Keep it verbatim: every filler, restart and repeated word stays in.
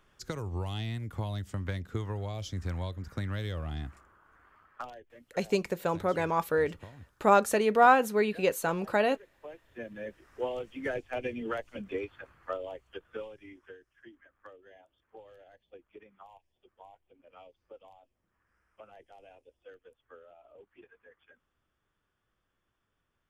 Let's go to Ryan calling from Vancouver, Washington. Welcome to Clean Radio, Ryan. Hi, thanks. I think the film program offered Prague Study Abroads where you could get some credit. Question, if, well, if you guys had any recommendations for like facilities or treatment programs for actually getting off Suboxone that I was put on when I got out of service for uh, opiate addiction.